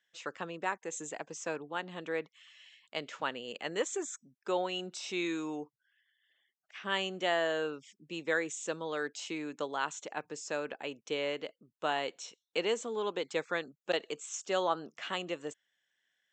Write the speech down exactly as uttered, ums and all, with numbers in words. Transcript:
for coming back. This is episode one hundred twenty, and this is going to kind of be very similar to the last episode I did, but it is a little bit different, but it's still on kind of the